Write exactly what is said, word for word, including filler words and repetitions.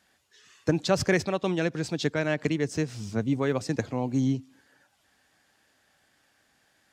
ten čas, který jsme na to měli, protože jsme čekali na některé věci ve vývoji vlastně technologií,